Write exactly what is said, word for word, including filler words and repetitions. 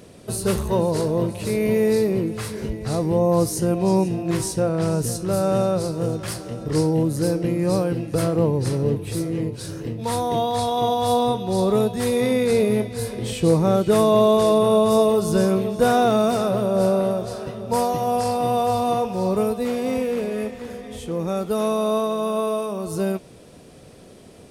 خاکی حواسمون نیست اصلا، روزه میایم براکی ما مردیم، شهدا زنده، ما مردیم، شهدا زنده.